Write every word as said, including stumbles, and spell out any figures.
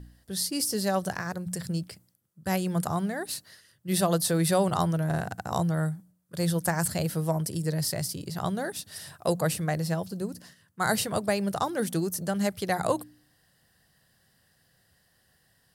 precies dezelfde ademtechniek bij iemand anders. Nu zal het sowieso een andere, ander resultaat geven, want iedere sessie is anders. Ook als je hem bij dezelfde doet. Maar als je hem ook bij iemand anders doet, dan heb je daar ook